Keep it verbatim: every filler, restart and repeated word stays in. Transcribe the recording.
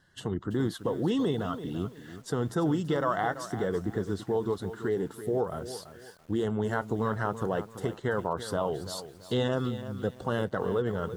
produce, but we may not be. So until we get our acts together, because this world wasn't created for us, we and we have to learn how to like take care of ourselves and the planet that we're living on.